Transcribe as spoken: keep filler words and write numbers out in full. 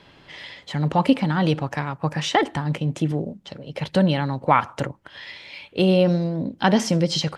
C'erano pochi canali e poca, poca scelta anche in T V, cioè i cartoni erano quattro. E mh, adesso invece c'è